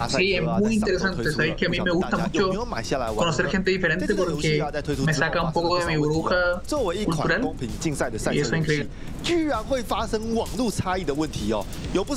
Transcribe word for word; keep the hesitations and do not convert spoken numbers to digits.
Sí, es muy interesante. Sabéis que a mí me gusta mucho conocer gente diferente porque me saca un poco de mi burbuja cultural y eso es increíble.